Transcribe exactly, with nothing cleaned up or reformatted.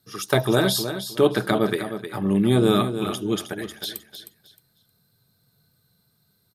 Els obstacles, tot acaba bé, amb la unió de les dues parelles.